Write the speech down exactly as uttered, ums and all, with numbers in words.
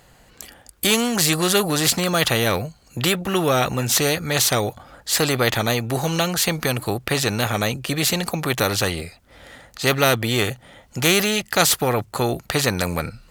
इं जिगुजौ गुजिस्नि मायथाइयाव डीप ब्लुआ मोनसे मेचआव सोलिबाय थानाय बुहुमनां चेम्पियनखौ फेजेननो हानाय गिबिसिन कम्पिउटार जायो, जेब्ला बियो गैरी कास्परभखौ फेजेनदोंमोन।